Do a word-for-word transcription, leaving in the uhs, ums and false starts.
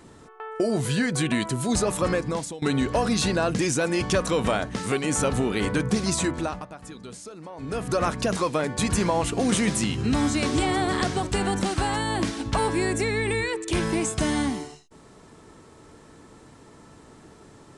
Au Vieux du Lutte vous offre maintenant son menu original des années quatre-vingt. Venez savourer de délicieux plats à partir de seulement neuf dollars quatre-vingts du dimanche au jeudi. Mangez bien, apportez votre vin au Vieux du Lutte, quel festin!